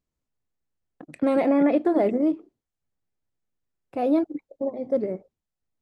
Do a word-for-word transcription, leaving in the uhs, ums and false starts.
Nenek-nenek itu nggak sih? Kayaknya nenek itu deh.